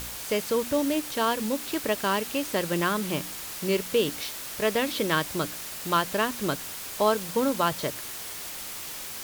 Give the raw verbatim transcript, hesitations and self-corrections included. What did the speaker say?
Sesotho में चार मुख्य प्रकार के सर्वनाम हैं, निरपेक्ष, प्रदर्शनात्मक, मात्रात्मक और गुणवाचक।